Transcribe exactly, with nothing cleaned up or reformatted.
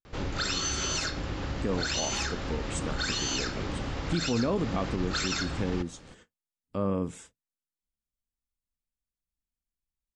go off the books not the video games. People know about The Witcher because of